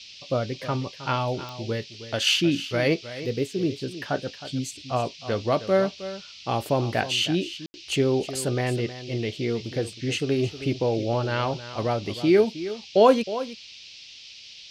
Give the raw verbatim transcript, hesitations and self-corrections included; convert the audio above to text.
uh, they come out with a sheet, right? They basically just cut a piece of the rubber uh, from that sheet to cement it in the heel, because usually people worn out around the heel, or you